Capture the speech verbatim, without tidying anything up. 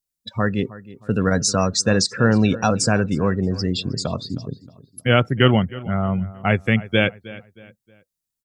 target for the Red Sox that is currently outside of the organization this offseason? Yeah, that's a good one. Um, I think that